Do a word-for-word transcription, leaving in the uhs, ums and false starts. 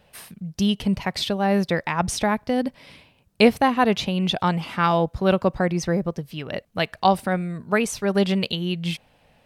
decontextualized or abstracted, if that had a change on how political parties were able to view it, like all from race, religion, age,